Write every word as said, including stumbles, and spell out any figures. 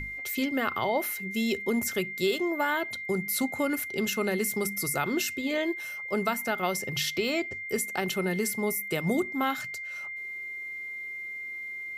vielmehr auf, wie unsere Gegenwart und Zukunft im Journalismus zusammenspielen. Und was daraus entsteht, ist ein Journalismus, der Mut macht.